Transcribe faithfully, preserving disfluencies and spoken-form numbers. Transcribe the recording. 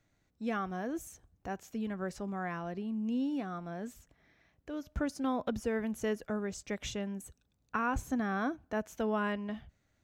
Yamas, that's the universal morality. Niyamas, those personal observances or restrictions. Asana, that's the one